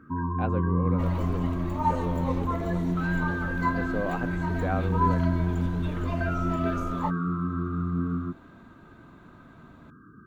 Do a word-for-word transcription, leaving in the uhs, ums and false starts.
as I grew older, I didn't really know what I wanted to do. And so I had to sit down and really like